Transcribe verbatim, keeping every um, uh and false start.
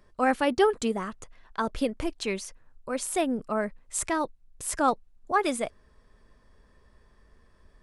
Or if I don't do that, I'll paint pictures, or sing, or sculpt, sculpt. What is it?